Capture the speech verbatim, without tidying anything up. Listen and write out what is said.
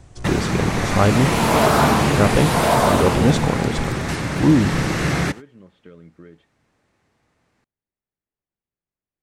Slide me. Nothing. I'll go from this corner this time. Ooh. Original Sterling Bridge.